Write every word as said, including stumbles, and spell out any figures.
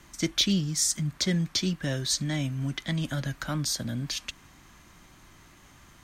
The cheese in Tim Tebow's name with any other consonant.